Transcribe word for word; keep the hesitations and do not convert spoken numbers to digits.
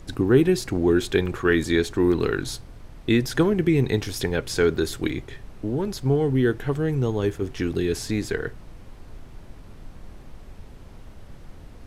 Greatest, worst, and craziest rulers. It's going to be an interesting episode this week. Once more, we are covering the life of Julius Caesar.